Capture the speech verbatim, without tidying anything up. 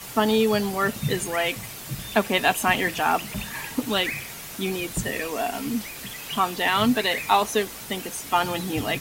funny when Worf is like, okay, that's not your job. Like, you need to um, calm down. But I also think it's fun when he, like,